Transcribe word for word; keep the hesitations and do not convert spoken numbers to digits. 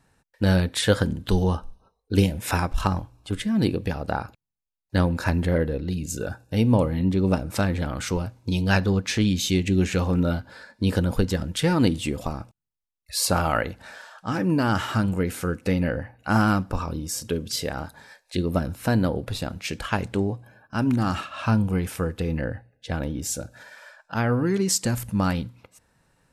那吃很多，脸发胖，就这样的一个表达。那我们看这儿的例子，诶，某人这个晚饭上说你应该多吃一些，这个时候呢，你可能会讲这样的一句话 Sorry, I'm not hungry for dinner. 啊，不好意思，对不起啊，这个晚饭呢我不想吃太多。I'm not hungry for dinner. 这样的意思。I really stuffed my